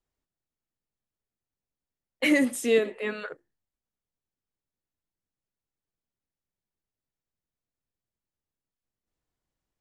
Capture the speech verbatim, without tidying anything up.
Sí, entiendo.